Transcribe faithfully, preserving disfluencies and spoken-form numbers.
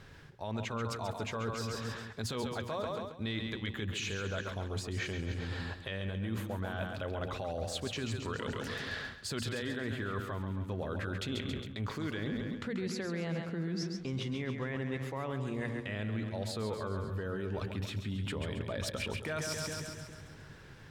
on the charts, off the charts. And so I thought, Nate, that we could share that conversation in a new format that I want to call Switches Brew. So today you're going to hear from the larger team, including producer Rihanna Cruz, engineer Brandon McFarlane here, and we also are very lucky to be joined by a special guest.